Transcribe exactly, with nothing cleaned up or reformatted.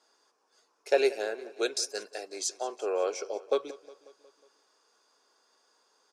Callahan, Winston and his entourage are publicly